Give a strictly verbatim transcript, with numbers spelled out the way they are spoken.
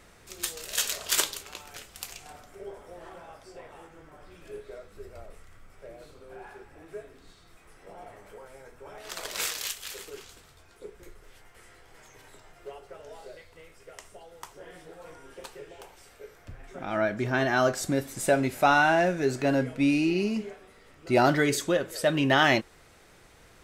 All right, behind Alex Smith to seventy-five is going to be DeAndre Swift, seventy-nine.